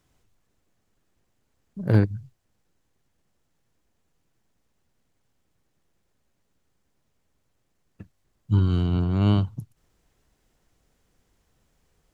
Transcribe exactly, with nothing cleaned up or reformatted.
เอออืม